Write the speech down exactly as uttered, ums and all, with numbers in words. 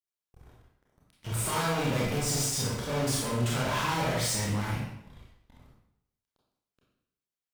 And finally, that gets us to the place where we try to hide our sin, right?